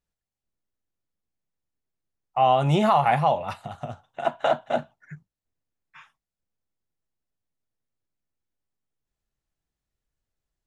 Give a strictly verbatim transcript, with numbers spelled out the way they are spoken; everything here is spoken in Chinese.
哦，你好还好啦。